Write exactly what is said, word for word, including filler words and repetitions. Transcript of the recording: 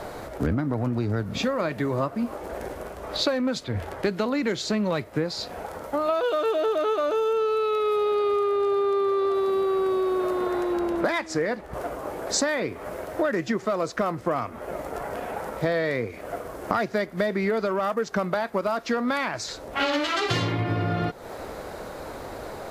Remember when we heard... Sure I do, Hoppy. Say, mister, did the leader sing like this? That's it. Say, where did you fellas come from? Hey, I think maybe you're the robbers come back without your masks.